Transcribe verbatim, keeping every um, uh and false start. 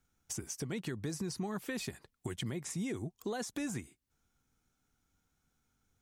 to make your business more efficient, which makes you less busy.